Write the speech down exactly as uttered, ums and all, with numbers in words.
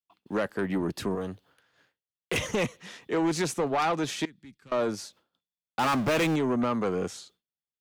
record you were touring. It was just the wildest shit because, and I'm betting you remember this,